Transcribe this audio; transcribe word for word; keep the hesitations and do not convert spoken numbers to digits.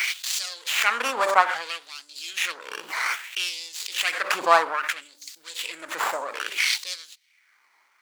So somebody with bipolar one usually is, it's like the people I worked with in the facility. They have